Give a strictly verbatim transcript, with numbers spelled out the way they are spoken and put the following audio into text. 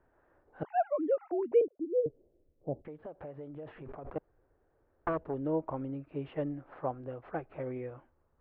Frustrated passengers reported little to no communication from the flight carrier.